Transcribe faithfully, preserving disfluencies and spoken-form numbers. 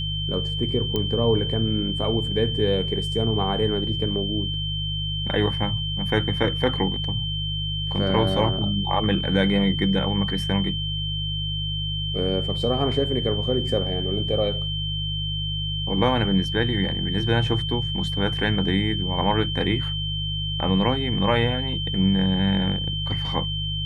لو تفتكر كونتراو اللي كان في اول في بدايه آه، كريستيانو مع ريال مدريد كان موجود. ايوه فعلا انا فاكر فا- فاكره طبعا. ف كنت صراحة كان عامل اداء جامد جدا اول ما كريستيانو جه. آه، فبصراحه انا شايف ان كارفاخال يكسبها يعني، ولا انت إيه رايك؟ والله انا بالنسبة لي يعني بالنسبة اللي انا شفته في مستويات ريال مدريد وعلى مر التاريخ، انا من رأيي من رأيي يعني ان كارفخال